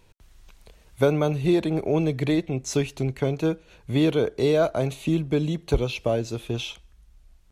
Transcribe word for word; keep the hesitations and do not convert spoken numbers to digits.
Wenn man Hering ohne Gräten züchten könnte, wäre er ein viel beliebterer Speisefisch.